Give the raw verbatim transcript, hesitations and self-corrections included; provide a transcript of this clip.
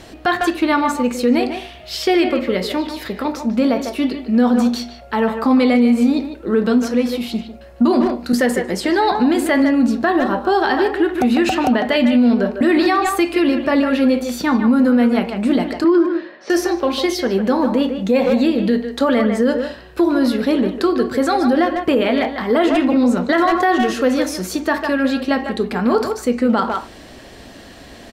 particulièrement sélectionné chez les populations qui fréquentent des latitudes nordiques, alors qu'en Mélanésie, le bain de soleil suffit. Bon, tout ça c'est passionnant, mais ça ne nous dit pas le rapport avec le plus vieux champ de bataille du monde. Le lien, c'est que les paléogénéticiens monomaniaques du lactose se sont penchés sur les dents des guerriers de Tollense pour mesurer le taux de présence de la P L à l'âge du bronze. L'avantage de choisir ce site archéologique-là plutôt qu'un autre, c'est que bah...